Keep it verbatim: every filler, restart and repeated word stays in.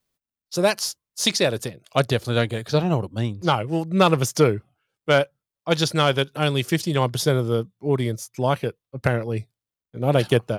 So that's six out of ten. I definitely don't get it because I don't know what it means. No, well, none of us do. But I just know that only fifty-nine percent of the audience like it, apparently. And I don't get that.